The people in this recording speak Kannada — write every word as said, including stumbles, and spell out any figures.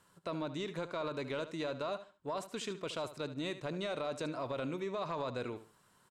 ತಮ್ಮ ದೀರ್ಘಕಾಲದ ಗೆಳತಿಯಾದ ವಾಸ್ತುಶಿಲ್ಪಶಾಸ್ತ್ರಜ್ಞೆ ಧನ್ಯಾ ರಾಜನ್ ಅವರನ್ನು ವಿವಾಹವಾದರು.